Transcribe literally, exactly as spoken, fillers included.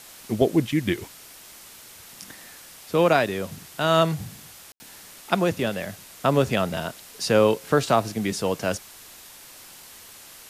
What would you do? So what would I do? Um, I'm with you on there. I'm with you on that. So first off, it's going to be a soil test.